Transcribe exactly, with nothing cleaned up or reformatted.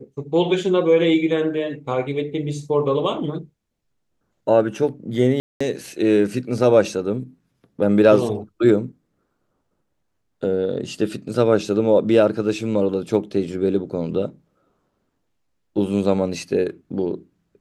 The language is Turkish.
Futbol dışında böyle ilgilendiğin, takip ettiğin bir spor dalı var mı? Abi çok yeni yeni e, fitness'a başladım. Ben biraz Aa, sporluyum. E, işte fitness'a başladım. O bir arkadaşım var, o da çok tecrübeli bu konuda. Uzun zaman işte bu